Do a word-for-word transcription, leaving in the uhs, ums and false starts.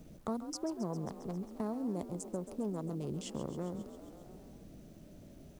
On his way home that night, Alan met his Bill King on the main shore road.